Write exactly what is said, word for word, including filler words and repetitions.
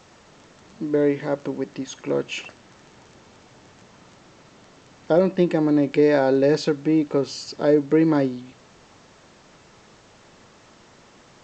Very happy with this clutch. I don't think I'm gonna get a lesser B because I bring my